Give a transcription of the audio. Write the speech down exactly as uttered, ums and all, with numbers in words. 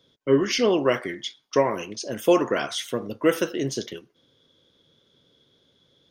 Original records, drawings and photographs from the Griffith Institute.